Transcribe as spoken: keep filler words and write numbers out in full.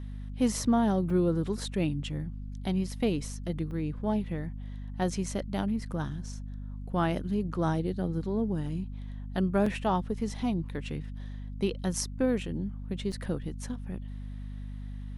His smile grew a little stranger, and his face a degree whiter, as he set down his glass, quietly glided a little away, and brushed off with his handkerchief the aspersion which his coat had suffered.